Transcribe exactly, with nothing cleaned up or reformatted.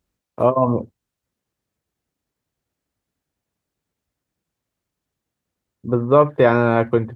اه بالظبط، يعني انا كنت